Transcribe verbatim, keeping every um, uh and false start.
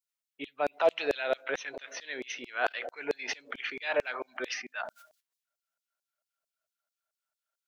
Il vantaggio della rappresentazione visiva è quello di semplificare la complessità.